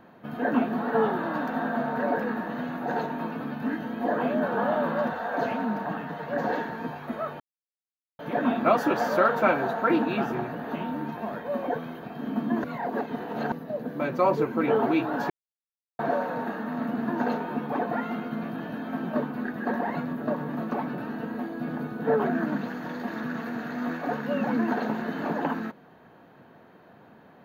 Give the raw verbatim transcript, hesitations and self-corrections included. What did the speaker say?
And also start time is pretty easy. But it's also pretty weak too.